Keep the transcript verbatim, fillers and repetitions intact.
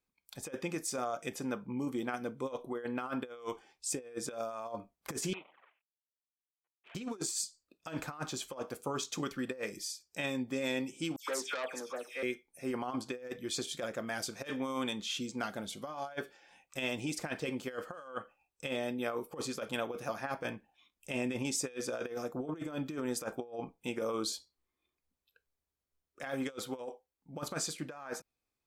It's, I think it's uh, it's in the movie, not in the book, where Nando says, because uh, he he was unconscious for like the first two or three days, and then he wakes up and is like, "Hey, hey, your mom's dead. Your sister's got like a massive head wound, and she's not going to survive." And he's kind of taking care of her, and you know, of course, he's like, "You know, what the hell happened?" And then he says, uh, "They're like, well, what are we going to do?" And he's like, "Well," he goes, and he goes, "Well, once my sister dies,